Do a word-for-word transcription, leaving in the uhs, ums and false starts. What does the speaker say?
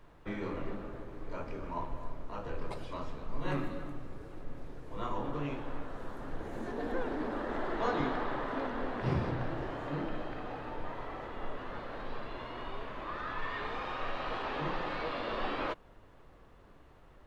いうような楽曲もあったりとかしますけどもね、もうなんか本当に何